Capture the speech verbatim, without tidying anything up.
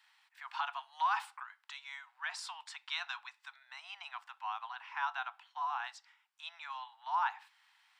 If you're part of a life group, do you wrestle together with the meaning of the Bible and how that applies in your life?